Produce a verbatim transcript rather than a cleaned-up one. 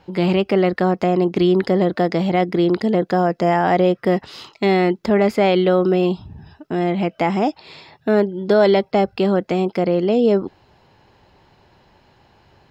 गहरे कलर का होता है, यानी ग्रीन कलर का, गहरा ग्रीन कलर का होता है, और एक थोड़ा सा येलो में रहता है। दो अलग टाइप के होते हैं करेले। ये